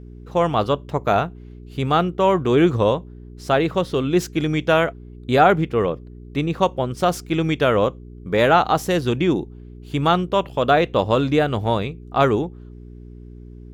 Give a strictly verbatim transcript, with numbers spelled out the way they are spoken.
দেশৰ মাজত থকা সীমান্তৰ দৈৰ্ঘ্য চাৰিশ চল্লিশ কিলোমিটাৰ, ইয়াৰ ভিতৰত তিনিশ পঞ্চাশ কিলোমিটাৰত বেৰা আছে যদিও সীমান্তত সদায় টহল দিয়া নহয় আৰু